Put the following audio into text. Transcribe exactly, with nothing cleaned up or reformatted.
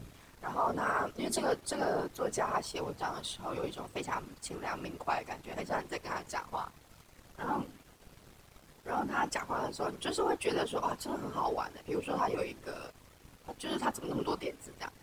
然后呢，因为这个这个作家写文章的时候有一种非常清凉明快的感觉，很像你在跟他讲话。然后，然后他讲话的时候，你就是会觉得说啊，真的很好玩的。比如说他有一个，就是他怎么那么多点子这样。